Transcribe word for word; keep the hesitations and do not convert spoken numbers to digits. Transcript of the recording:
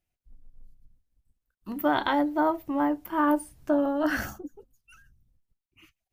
But I love my pasta.